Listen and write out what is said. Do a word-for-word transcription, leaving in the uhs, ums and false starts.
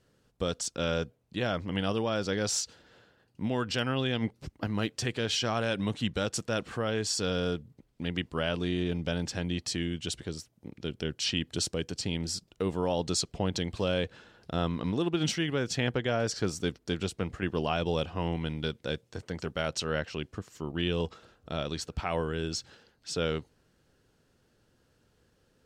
But uh, yeah, I mean, otherwise, I guess more generally, I'm I might take a shot at Mookie Betts at that price. Uh, maybe Bradley and Benintendi too, just because they're, they're cheap despite the team's overall disappointing play. Um, I'm a little bit intrigued by the Tampa guys because they've they've just been pretty reliable at home, and it, I, I think their bats are actually for real. Uh, at least the power is. So